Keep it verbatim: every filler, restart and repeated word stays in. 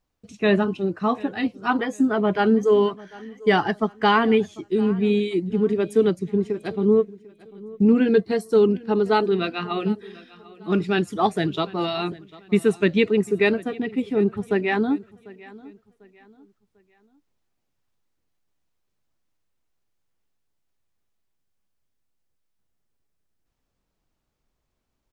richtig geile Sachen schon gekauft hat eigentlich fürs Abendessen, aber dann so, ja, einfach gar nicht irgendwie die Motivation dazu finde. Ich habe jetzt einfach nur Nudeln mit Pesto und Parmesan drüber gehauen. Und ich meine, es tut auch seinen Job, aber wie ist das bei dir? Bringst du gerne Zeit in der Küche und kochst da gerne?